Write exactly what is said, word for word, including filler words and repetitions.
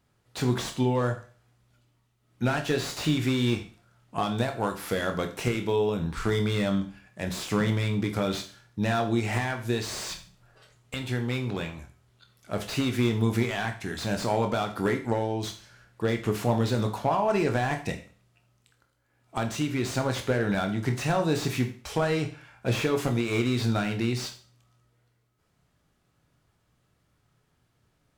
to explore not just T V on network fare, but cable and premium and streaming, because now we have this intermingling of T V and movie actors, and it's all about great roles, great performers, and the quality of acting on T V is so much better now. You can tell this if you play a show from the eighties and nineties.